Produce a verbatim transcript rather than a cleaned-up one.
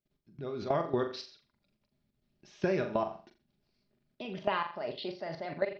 Those artworks say a lot. Exactly. She says every